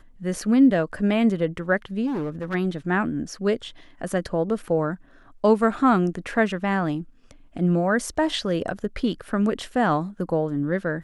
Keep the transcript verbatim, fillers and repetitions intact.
This window commanded a direct view of the range of mountains which, as I told before, overhung the Treasure Valley, and more especially of the peak from which fell the Golden River.